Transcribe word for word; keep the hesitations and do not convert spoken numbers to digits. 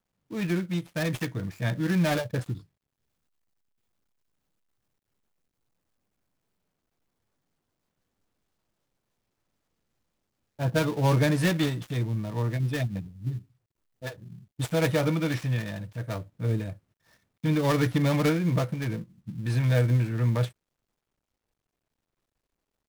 uyduruk bir iki tane bir şey koymuş. Yani ürünle alakası yok. Yani tabii organize bir şey bunlar. Organize yani. Bir, bir sonraki adımı da düşünüyor yani çakal. Öyle. Şimdi oradaki memura dedim bakın dedim bizim verdiğimiz ürün başka